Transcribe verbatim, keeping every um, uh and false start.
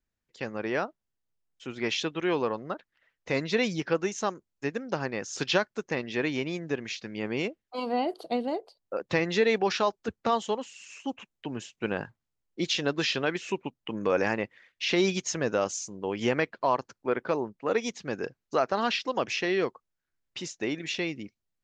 kenarıya. Süzgeçte duruyorlar onlar. Tencereyi yıkadıysam dedim de hani sıcaktı tencere. Yeni indirmiştim yemeği. Evet, evet. E, Tencereyi boşalttıktan sonra su tuttum üstüne. İçine dışına bir su tuttum böyle. Hani şeyi gitmedi aslında. O yemek artıkları kalıntıları gitmedi. Zaten haşlama bir şey yok. Pis değil bir şey değil.